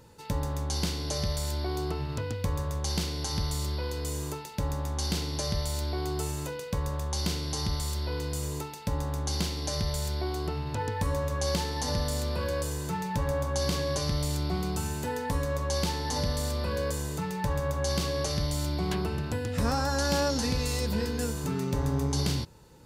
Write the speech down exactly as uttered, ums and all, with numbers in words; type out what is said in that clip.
I live in a room